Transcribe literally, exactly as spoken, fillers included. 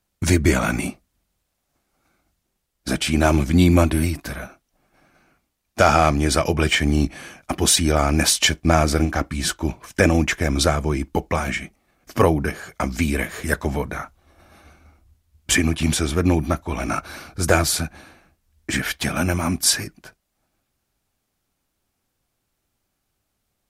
vybělaný. Začínám vnímat vítr. Tahá mě za oblečení a posílá nesčetná zrnka písku v tenoučkém závoji po pláži, v proudech a vírech jako voda. Přinutím se zvednout na kolena. Zdá se, že v těle nemám cit.